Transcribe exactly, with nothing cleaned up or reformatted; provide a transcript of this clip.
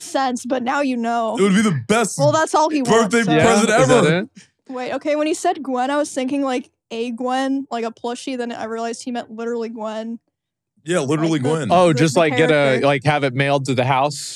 sense, but now you know. It would be the best well, that's all he birthday wants, so. present yeah, ever. Wait, okay, when he said Gwen, I was thinking like a Gwen, like a plushie, then I realized he meant literally Gwen. Yeah, literally like Gwen. The, oh, the, just the like character. get a, like have it mailed to the house?